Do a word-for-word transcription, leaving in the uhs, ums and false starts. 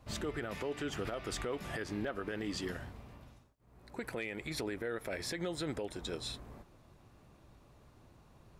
Scoping out voltage without the scope has never been easier. Quickly and easily verify signals and voltages.